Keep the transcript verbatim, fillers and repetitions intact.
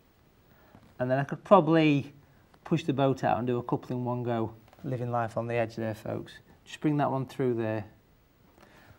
And then I could probably push the boat out and do a couple in one go. Living life on the edge there, folks. Just bring that one through there.